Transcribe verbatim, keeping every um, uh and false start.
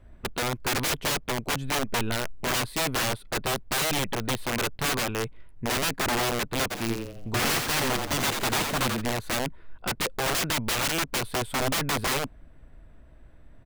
ਤਾਂ ਕਰਵਾ ਚੌਥ ਤੋਂ ਕੁਝ ਦਿਨ ਪਹਿਲਾਂ ਉਣਾਸੀ ਵਿਆਸ ਅਤੇ ਤੇਈ ਲੀਟਰ ਦੀ ਸਮਰੱਥਾ ਵਾਲੇ ਨਵੇਂ ਕਰਵਾ ਮਤਲਬ ਕਿ ਗੋਲਾਕਾਰ ਮੋਤੀ ਦੇ ਘੜੇ ਖਰੀਦਦੀਆਂ ਸਨ ਅਤੇ ਉਹਨਾਂ ਦੇ ਬਾਹਰਲੇ ਪਾਸੇ ਸੁੰਦਰ ਡਿਜ਼ਾਈਨ